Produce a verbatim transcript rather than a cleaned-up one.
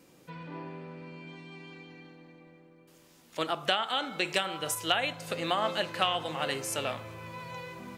Und ab da an begann das Leid für Imam al-Kadhim a.s.